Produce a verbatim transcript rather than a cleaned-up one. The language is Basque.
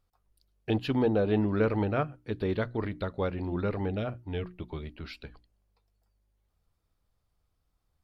Entzumenaren ulermena eta irakurritakoaren ulermena neurtuko dituzte.